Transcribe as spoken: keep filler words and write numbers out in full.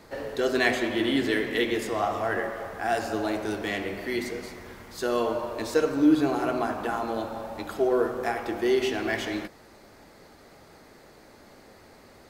It doesn't actually get easier, it gets a lot harder as the length of the band increases. So instead of losing a lot of my abdominal and core activation, I'm actually